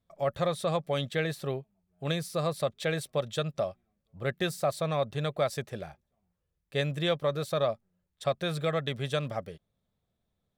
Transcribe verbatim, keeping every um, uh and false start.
ଅଠରଶହ ପଇଁଚାଳିଶ ରୁ ଉଣେଇଶ ଶହ ସତଚାଳିଶ ପର୍ଯ୍ୟନ୍ତ ବ୍ରିଟିଶ୍ ଶାସନ ଅଧୀନକୁ ଆସିଥିଲା, କେନ୍ଦ୍ରୀୟ ପ୍ରଦେଶର ଛତିଶଗଡ଼ ଡିଭିଜନ୍ ଭାବେ ।